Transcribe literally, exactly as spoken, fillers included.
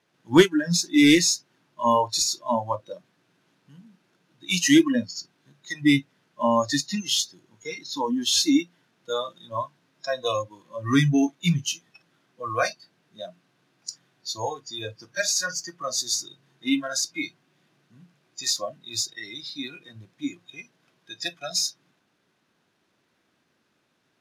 wavelength is uh, just uh, what the each wavelength can be uh, distinguished. Okay, so you see the you know kind of uh, rainbow image. All right, yeah. So the the percentage difference is A minus B. Hmm? This one is A here and the B. Okay, the difference